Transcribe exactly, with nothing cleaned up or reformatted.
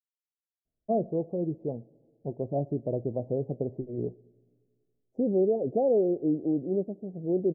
Ah, eso fue edición o cosas así para que pase desapercibido. Sí, podría, claro, y- y uno se hace esa pregunta y